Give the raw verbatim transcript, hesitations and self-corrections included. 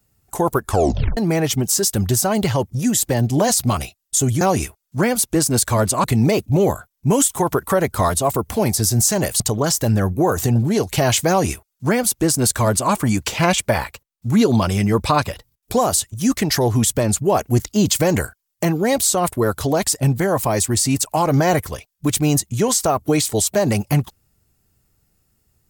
corporate card and management system designed to help you spend less money, so you value. Ramps business cards can make more. Most corporate credit cards offer points as incentives to less than their worth in real cash value. Ramps business cards offer you cash back, real money in your pocket. Plus, you control who spends what with each vendor. And Ramps software collects and verifies receipts automatically, which means you'll stop wasteful spending and